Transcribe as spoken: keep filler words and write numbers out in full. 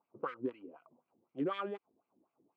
per video. You know what I mean?